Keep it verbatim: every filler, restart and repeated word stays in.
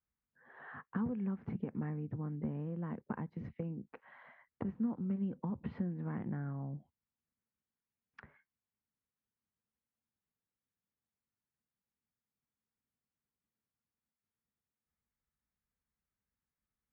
I would love to get married one day, like, but I just think there's not many options right now.